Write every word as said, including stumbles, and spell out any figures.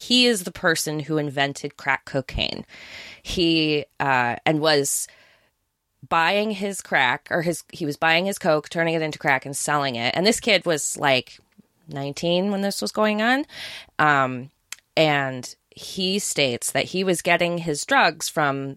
he is the person who invented crack cocaine. He uh, and was buying his crack or his he was buying his coke, turning it into crack and selling it. And this kid was like nineteen when this was going on. Um, and he states that he was getting his drugs from